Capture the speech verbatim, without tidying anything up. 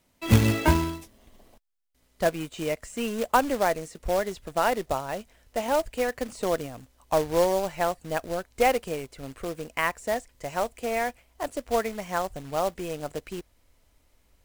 W G X C underwriting support is provided by the Healthcare Consortium, a rural health network dedicated to improving access to health care and supporting the health and well-being of the people.